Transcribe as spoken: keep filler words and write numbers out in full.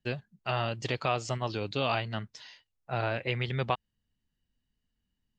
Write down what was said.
Aa, direkt ağızdan alıyordu aynen. Aa, Emil'imi